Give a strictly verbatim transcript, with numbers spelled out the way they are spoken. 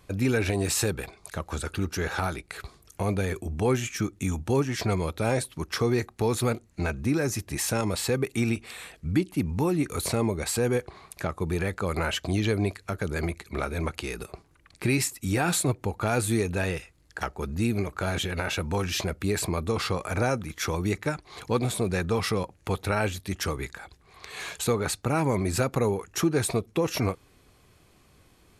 dilaženje sebe, kako zaključuje Halik, onda je u Božiću i u božićnom tajnstvu čovjek pozvan nadilaziti sama sebe ili biti bolji od samoga sebe, kako bi rekao naš književnik, akademik Mladen Makedo. Krist jasno pokazuje da je, kako divno kaže naša božićna pjesma, došao radi čovjeka, odnosno da je došao potražiti čovjeka. Stoga s pravom i zapravo čudesno točno